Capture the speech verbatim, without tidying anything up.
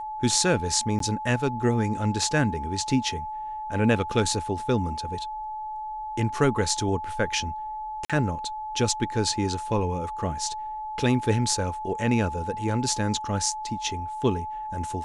whose service means an ever-growing understanding of his teaching and an ever-closer fulfillment of it. In progress toward perfection, cannot, just because he is a follower of Christ, claim for himself or any other that he understands Christ's teaching fully and fully.